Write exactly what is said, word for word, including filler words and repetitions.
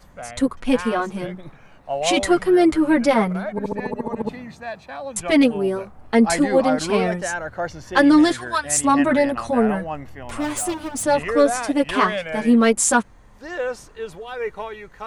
took pity on him. She took him into her den, spinning wheel, and two wooden chairs, and the little one slumbered in a corner, pressing himself close to the cat that he might suffer. This is why they call you